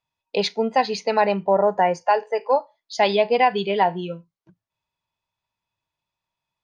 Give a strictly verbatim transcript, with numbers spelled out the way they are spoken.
hezkuntza sistemaren porrota estaltzeko saiakera direla dio.